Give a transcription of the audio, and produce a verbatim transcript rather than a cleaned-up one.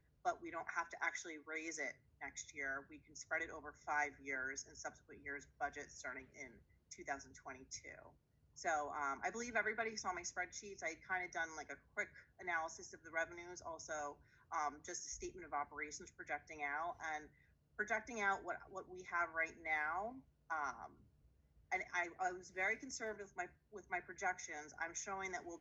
but we don't have to actually raise it next year. We can spread it over five years and subsequent years budget starting in two thousand twenty-two. So um, I believe everybody saw my spreadsheets. I kind of done like a quick analysis of the revenues, also um, just a statement of operations projecting out and projecting out what, what we have right now. Um, and I, I was very conservative with my, with my projections. I'm showing that we'll